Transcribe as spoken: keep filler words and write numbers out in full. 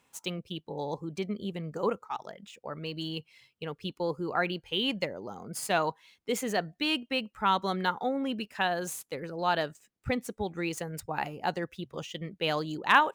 people who didn't even go to college, or maybe, you know, people who already paid their loans. So this is a big, big problem, not only because there's a lot of principled reasons why other people shouldn't bail you out,